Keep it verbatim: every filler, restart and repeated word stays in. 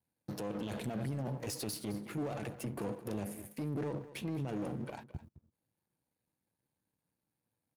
Do la knabino estos je plua artiko de la fingro pli mallonga.